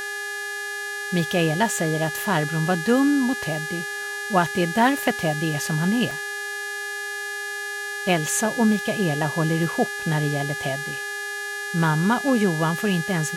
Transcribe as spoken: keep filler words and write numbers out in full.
Mikaela säger att farbrorn var dum mot Teddy och att det är därför Teddy är som han är. Elsa och Mikaela håller ihop när det gäller Teddy. Mamma och Johan får inte ens